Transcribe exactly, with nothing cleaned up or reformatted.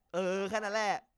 เออแค่นั้นแหละ